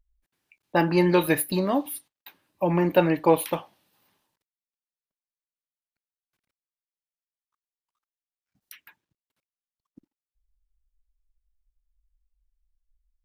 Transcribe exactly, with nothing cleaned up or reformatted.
También los destinos aumentan el costo.